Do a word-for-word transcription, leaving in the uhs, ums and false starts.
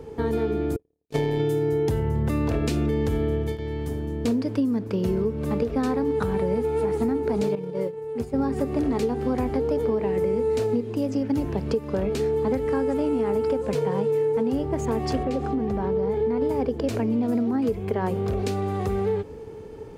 സ്നാനം. ஒன்று தீமத்தேயு அதிகாரம் ஆறு வசனம் பன்னிரண்டு. விசுவாசத்தின் நல்ல போராட்டத்தை போராடு, நித்திய ஜீவனை பற்றிக்கொள், அதற்காகவே நீ அழைக்கப்பட்டாய், அநேக சாட்சிகளுக்கு முன்பாக நல்ல அறிக்கை பண்ணினவனுமாய் இருக்கிறாய்.